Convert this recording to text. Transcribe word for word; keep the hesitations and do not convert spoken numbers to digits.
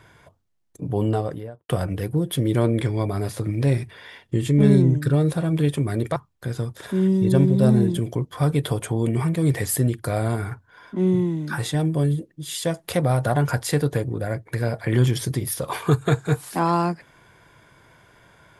못 나가 예약도 안 되고 좀 이런 경우가 많았었는데 요즘은 음, 그런 사람들이 좀 많이 빡 그래서 예전보다는 음, 좀 골프하기 더 좋은 환경이 됐으니까 음. 다시 한번 시작해봐. 나랑 같이 해도 되고 나랑 내가 알려줄 수도 있어. 아,